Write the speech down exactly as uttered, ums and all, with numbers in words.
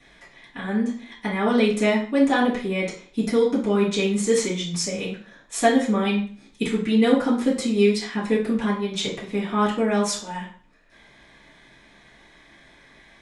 And, an hour later, when Dan appeared, he told the boy Jane's decision, saying, "Son of mine, it would be no comfort to you to have her companionship if her heart were elsewhere."